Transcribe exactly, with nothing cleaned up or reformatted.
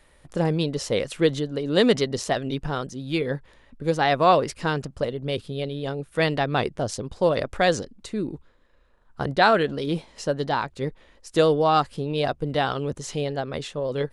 that I mean to say it's rigidly limited to seventy pounds a year, because I have always contemplated making any young friend I might thus employ a present, too. Undoubtedly, said the doctor, still walking me up and down with his hand on my shoulder,